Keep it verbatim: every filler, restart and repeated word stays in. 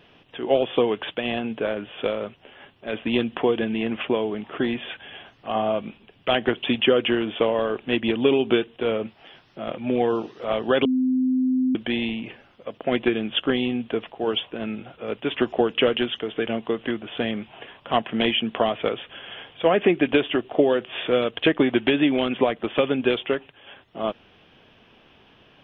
to also expand as uh, as the input and the inflow increase. Um, bankruptcy judges are maybe a little bit uh, uh, more uh, readily to be appointed and screened, of course, than uh, district court judges because they don't go through the same confirmation process. So I think the district courts, uh, particularly the busy ones like the Southern District, uh,